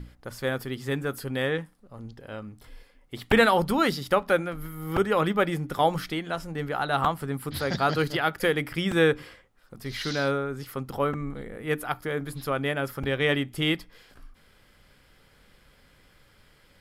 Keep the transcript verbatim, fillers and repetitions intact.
Das wäre natürlich sensationell. Und ähm, ich bin dann auch durch. Ich glaube, dann würde ich auch lieber diesen Traum stehen lassen, den wir alle haben für den Futsal, gerade durch die aktuelle Krise. Natürlich schöner, sich von Träumen jetzt aktuell ein bisschen zu ernähren, als von der Realität.